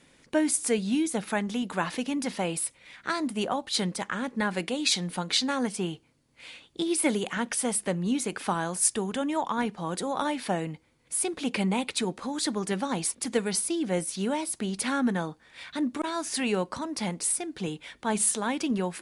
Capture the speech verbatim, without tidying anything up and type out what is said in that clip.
boasts a user-friendly graphic interface and the option to add navigation functionality. Easily access the music files stored on your iPod or iPhone. Simply connect your portable device to the receiver's U S B terminal and browse through your content simply by sliding your